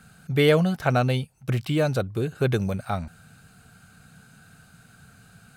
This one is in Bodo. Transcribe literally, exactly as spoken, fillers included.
बेयावनो थानानै बृति आनजादबो होदोंमोन आं।